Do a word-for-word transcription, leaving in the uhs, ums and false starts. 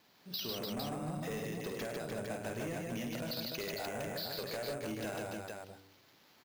Su hermano eh, tocaba la batería mientras que Alex tocaba guitarra.